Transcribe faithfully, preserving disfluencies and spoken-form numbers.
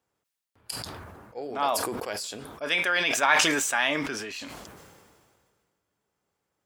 Oh, no. That's a good question. I think they're in exactly the same position.